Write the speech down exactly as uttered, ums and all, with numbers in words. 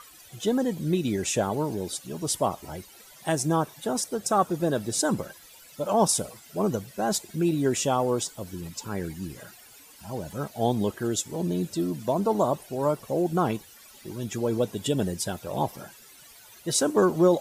Geminid meteor shower will steal the spotlight as not just the top event of December, but also one of the best meteor showers of the entire year. However, onlookers will need to bundle up for a cold night to enjoy what the Geminids have to offer. December will